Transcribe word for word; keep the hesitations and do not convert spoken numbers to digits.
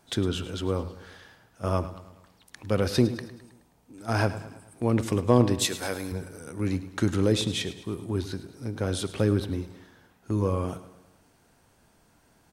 too as, as well. Uh, but I think I have wonderful advantage of having a really good relationship with, with the guys that play with me, who are